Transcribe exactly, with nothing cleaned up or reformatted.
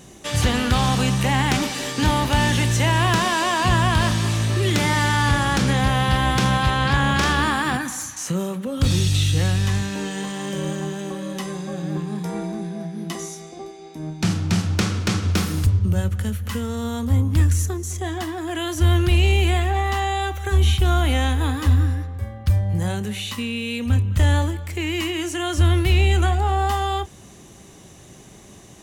Це новий день, нове життя для нас. Свободи час. Бабка в променях сонця розуміє, про що я. На душі метелики зрозуміло.